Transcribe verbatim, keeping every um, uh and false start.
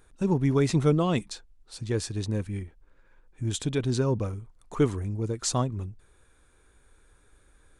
"They will be waiting for night," suggested his nephew, who stood at his elbow, quivering with excitement.